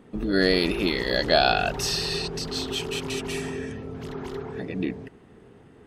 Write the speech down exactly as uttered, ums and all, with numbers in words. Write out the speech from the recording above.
Right here, I got. I can do.